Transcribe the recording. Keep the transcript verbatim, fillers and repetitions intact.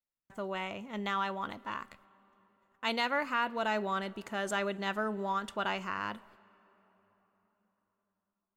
away, and now I want it back. I never had what I wanted because I would never want what I had.